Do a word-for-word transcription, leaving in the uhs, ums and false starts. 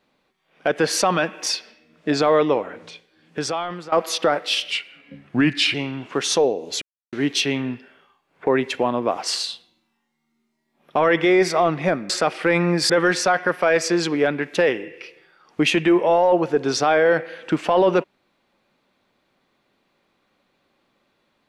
At the summit is our Lord, his arms outstretched, reaching for souls, reaching for each one of us. Our gaze on him, sufferings, whatever sacrifices we undertake, we should do all with a desire to follow the